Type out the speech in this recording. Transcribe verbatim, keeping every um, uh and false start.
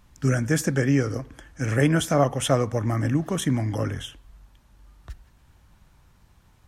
Durante este período, el reino estaba acosado por mamelucos y mongoles.